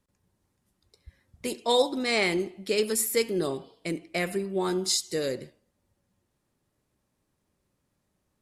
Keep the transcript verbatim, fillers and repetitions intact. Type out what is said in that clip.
The old man gave a signal, and everyone stood.